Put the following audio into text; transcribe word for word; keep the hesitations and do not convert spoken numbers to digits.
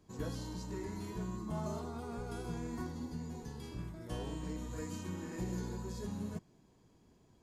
Just a state of mind. The only place to live is in the